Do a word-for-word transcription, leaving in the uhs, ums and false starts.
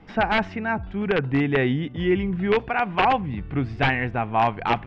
a assinatura dele aí e ele enviou para a Valve, para os designers da Valve, a